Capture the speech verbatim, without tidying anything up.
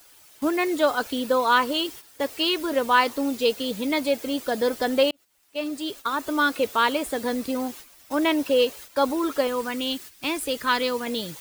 हुननि जो अक़ीदो आहे त के बि रिवायतूं जेकी हिन जेतिरी क़दुरु कंदे कंहिं जी आत्मा खे पाले सघनि थियूं, उन्हनि खे क़बूल कयो वञे ऐं सेखारियो वञे।